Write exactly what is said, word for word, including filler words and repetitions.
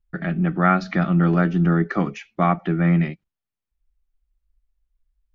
at Nebraska under legendary coach Bob Devaney.